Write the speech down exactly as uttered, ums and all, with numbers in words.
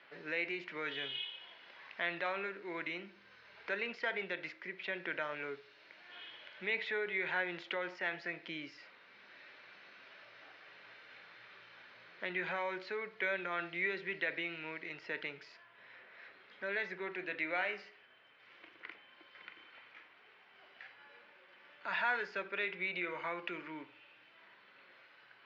latest version and download Odin. The links are in the description to download. Make sure you have installed Samsung keys and you have also turned on U S B dubbing mode in settings. Now let's go to the device. I have a separate video how to root.